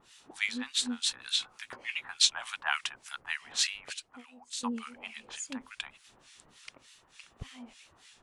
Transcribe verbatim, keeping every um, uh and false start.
For these instances, the communicants never doubted that they received the Lord's Supper in its integrity.